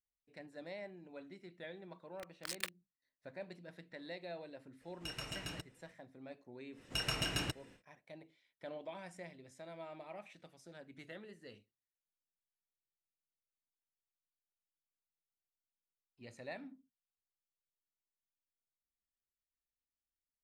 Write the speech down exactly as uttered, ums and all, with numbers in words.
كان زمان والدتي بتعمل لي مكرونه بشاميل، فكان بتبقى في التلاجة ولا في الفرن، فسهله تتسخن في الميكروويف، تتسخن في الفرن. عار- كان كان وضعها سهل، بس انا ما ما اعرفش تفاصيلها دي بتتعمل ازاي. يا سلام.